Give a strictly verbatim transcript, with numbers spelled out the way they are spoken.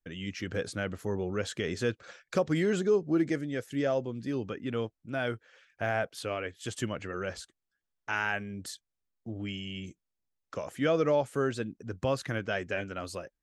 many YouTube hits now before we'll risk it. He said, a couple of years ago, would have given you a three album deal, but you know, now, uh, sorry, it's just too much of a risk. And we got a few other offers and the buzz kind of died down. And I was like,